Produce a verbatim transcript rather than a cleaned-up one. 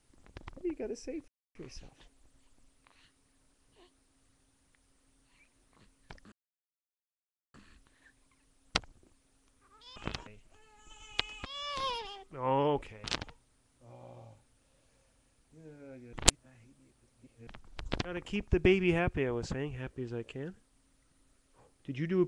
What do you got to say for yourself? Okay. Oh. Yeah, yeah. Gotta keep the baby happy, I was saying. Happy as I can. Did you do a